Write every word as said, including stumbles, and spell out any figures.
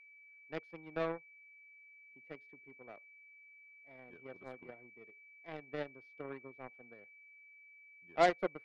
Next thing you know, he takes two people out, and yeah, he has no idea how he did it. And then the story goes on from there. Yeah. All right, so before